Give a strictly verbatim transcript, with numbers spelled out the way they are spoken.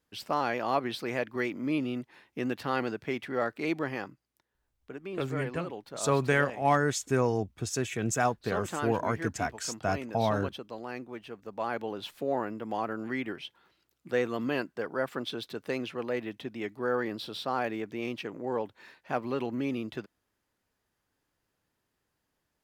his thigh obviously had great meaning in the time of the patriarch Abraham. But it means very little to us So there today. are still positions out there Sometimes for architects that, that are... so much of the language of the Bible is foreign to modern readers. They lament that references to things related to the agrarian society of the ancient world have little meaning to